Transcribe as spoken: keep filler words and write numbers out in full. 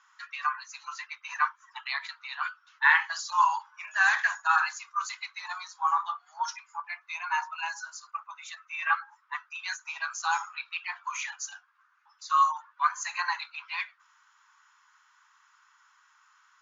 theorem, reciprocity theorem, and reaction theorem. And so in that, the reciprocity theorem is one of the most important theorem, as well as superposition theorem and previous theorems are repeated questions. So once again I repeated,